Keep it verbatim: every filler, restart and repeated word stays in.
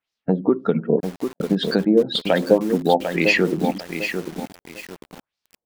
has good control. His career strikeout to walk ratio remains